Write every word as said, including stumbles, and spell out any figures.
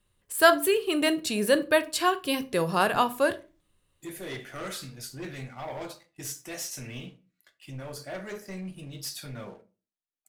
سبزی ہِنٛدٮ۪ن چیٖزن پٮ۪ٹھ چھا کینٛہہ تہٚوہار آفر؟ If a person is living out his destiny, he knows everything he needs to know.